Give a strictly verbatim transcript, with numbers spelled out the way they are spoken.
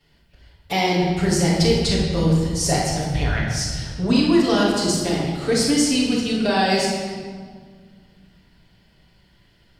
and present it to both sets of parents. We would love to spend Christmas Eve with you guys,